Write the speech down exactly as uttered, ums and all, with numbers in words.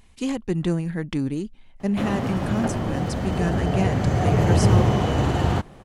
She had been doing her duty, and had in consequence begun again to blame herself.